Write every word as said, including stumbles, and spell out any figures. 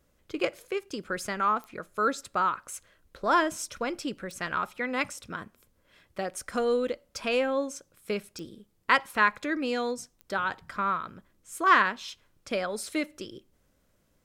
to get fifty percent off your first box, plus twenty percent off your next month. That's code tails fifty at factormeals.com slash tails50.